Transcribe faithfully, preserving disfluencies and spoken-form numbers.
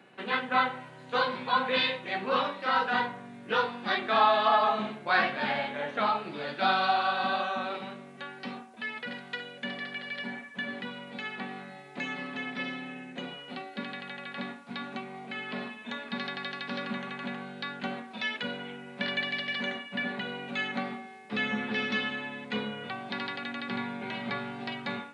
Nhân dân xuân phong đi tìm hướng cho dân, lúc thành công quay về đời sống người dân.